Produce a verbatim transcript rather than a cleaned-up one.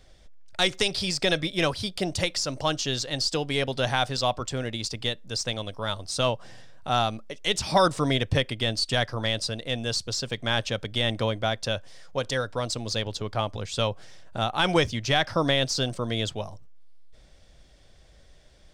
I think he's going to be, you know, he can take some punches and still be able to have his opportunities to get this thing on the ground. So um, it's hard for me to pick against Jack Hermansson in this specific matchup, again, going back to what Derek Brunson was able to accomplish. So uh, I'm with you. Jack Hermansson for me as well.